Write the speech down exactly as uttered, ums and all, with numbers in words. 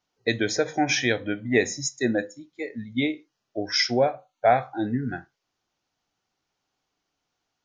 est de s'affranchir de biais systématiques liés au choix par un humain.